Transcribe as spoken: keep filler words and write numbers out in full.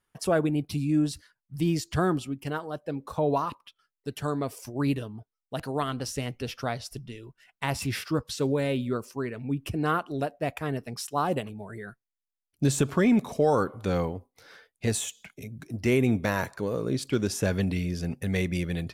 That's why we need to use these terms. We cannot let them co-opt the term of freedom like Ron DeSantis tries to do as he strips away your freedom. We cannot let that kind of thing slide anymore here. The Supreme Court, though, has dating back, well, at least through the seventies and, and maybe even in,